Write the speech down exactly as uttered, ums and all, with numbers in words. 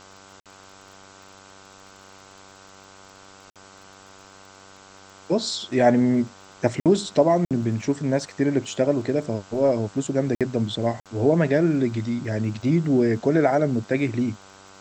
بُص، يعني م كفلوس طبعًا بنشوف الناس كتير اللي بتشتغل وكده، فهو هو فلوسه جامدة جدًا بصراحة، وهو مجال جدي يعني جديد وكل العالم متجه ليه.